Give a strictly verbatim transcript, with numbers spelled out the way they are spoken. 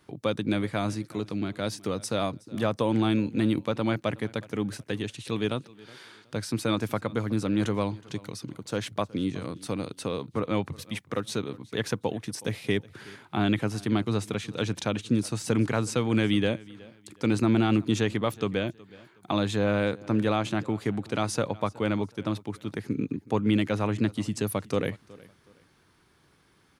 úplně teď nevychází kvůli tomu, jaká je situace a dělat to online není úplně ta moje parketa, kterou bych se teď ještě chtěl vydat. Tak jsem se na ty fuck upy hodně zaměřoval. Říkal jsem, jako, co je špatný, že jo? Co, co, nebo spíš proč se, jak se poučit z těch chyb a nechat se s tím jako zastrašit a že třeba když ti něco sedmkrát za sebou nevyjde, tak to neznamená nutně, že je chyba v tobě, ale že tam děláš nějakou chybu, která se opakuje, nebo ty tam spoustu těch podmínek a záleží na tisíce faktorech.